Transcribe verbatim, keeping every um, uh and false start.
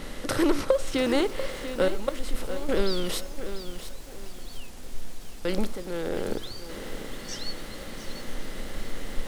Très mentionné. Euh, moi je suis vraiment euh, euh, euh, limite elle me